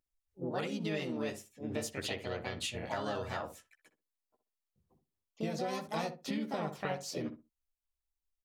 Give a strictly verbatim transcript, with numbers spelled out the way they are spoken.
what are you doing with this particular venture, Hello Health? Yes, I have, I had two kind of threats in